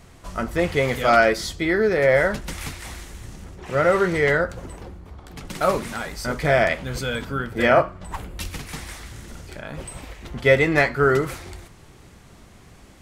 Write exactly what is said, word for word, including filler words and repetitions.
I'm thinking if yep. I spear there, run over here. Oh, nice. Okay. okay. There's a groove there. Yep. Okay. Get in that groove.